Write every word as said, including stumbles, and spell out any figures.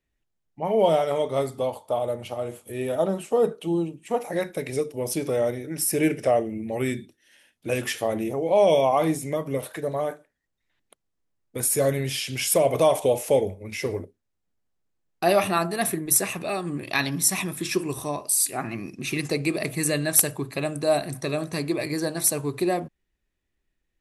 ما هو يعني هو جهاز ضغط على مش عارف ايه، انا شويه شويه حاجات تجهيزات بسيطه، يعني السرير بتاع المريض اللي هيكشف عليه، هو اه عايز مبلغ كده معاك، بس يعني مش مش صعب تعرف توفره من شغله. ايوه، احنا عندنا في المساحه بقى م- يعني مساحه ما فيش شغل خاص، يعني مش اللي انت تجيب اجهزه لنفسك والكلام ده. انت لو انت هتجيب اجهزه لنفسك وكده